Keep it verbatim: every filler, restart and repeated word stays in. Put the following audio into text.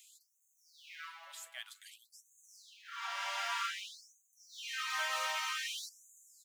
Forget it.